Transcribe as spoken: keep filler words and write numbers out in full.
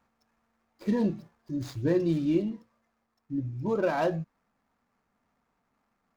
Kkrent tmesbaniyin n Burɛad.